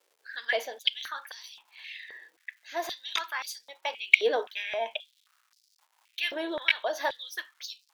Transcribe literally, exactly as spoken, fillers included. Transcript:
ทำไมฉันจะไม่เข้าใจถ้าฉันไม่เข้าใจฉันไม่เป็นอย่างนี้หรอกแกแกไม่รู้หรอกว่าฉันรู้สึกผิด